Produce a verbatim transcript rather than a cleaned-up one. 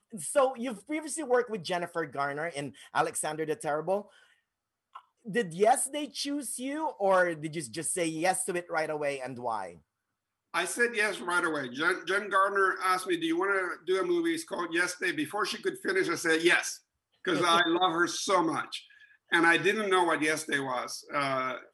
So you've previously worked with Jennifer Garner and Alexander the Terrible. Did Yes Day choose you, or did you just say yes to it right away, and why? I said yes right away. Jen, Jen Gardner asked me, do you want to do a movie? It's called Yes Day. Before she could finish, I said yes, because I love her so much. And I didn't know what Yes Day was. Uh,